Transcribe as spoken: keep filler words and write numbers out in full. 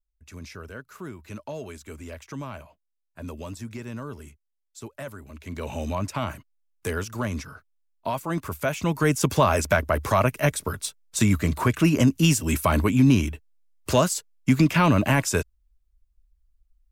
to ensure their crew can always go the extra mile, and the ones who get in early so everyone can go home on time. There's Grainger, offering professional-grade supplies backed by product experts so you can quickly and easily find what you need. Plus, you can count on access